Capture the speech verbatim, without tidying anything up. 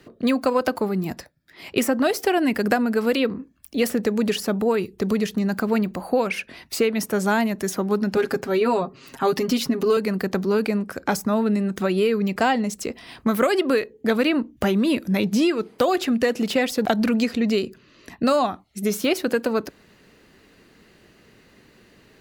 Ни у кого такого нет. И с одной стороны, когда мы говорим, если ты будешь собой, ты будешь ни на кого не похож, все места заняты, свободно только твое, аутентичный блогинг — это блогинг, основанный на твоей уникальности. Мы вроде бы говорим, пойми, найди вот то, чем ты отличаешься от других людей. Но здесь есть вот это вот